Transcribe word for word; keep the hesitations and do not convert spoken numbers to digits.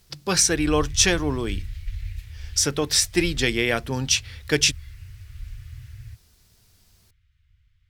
păsărilor cerului. Să tot strige ei atunci, căci